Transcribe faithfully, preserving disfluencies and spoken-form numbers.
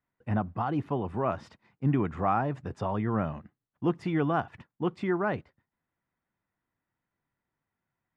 and a body full of rust into a drive that's all your own. Look to your left. Look to your right.